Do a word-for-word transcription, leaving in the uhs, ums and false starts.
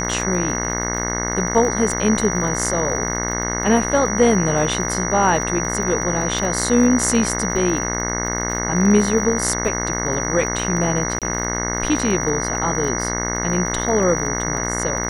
tree. The bolt has entered my soul, and I felt then that I should survive to exhibit what I shall soon cease to be, a miserable spectacle of wrecked humanity, pitiable to others and intolerable to myself.